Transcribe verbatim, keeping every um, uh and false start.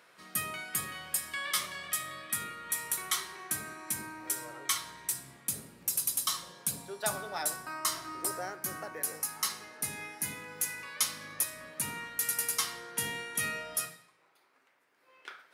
Chú trong hay ngoài không? Chú ta tắt đèn lên.